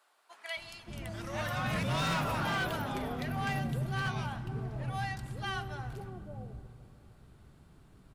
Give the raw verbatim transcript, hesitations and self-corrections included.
Україні! Героям слава! Героям слава!